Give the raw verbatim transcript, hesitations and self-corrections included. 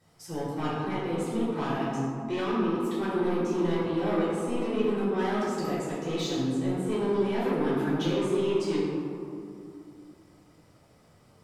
Sold by plant-based meat products, Beyond Meat's twenty nineteen I P O exceeded even the wildest of expectations, and seemingly everyone from Jay-Z to